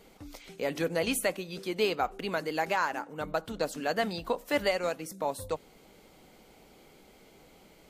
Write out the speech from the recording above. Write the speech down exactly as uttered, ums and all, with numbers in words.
E al giornalista che gli chiedeva, prima della gara, una battuta sulla D'Amico, Ferrero ha risposto: